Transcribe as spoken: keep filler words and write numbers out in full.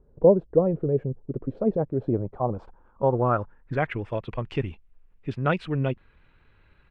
all this dry information with the precise accuracy of an economist, all the while his actual thoughts upon Kitty. His nights were night...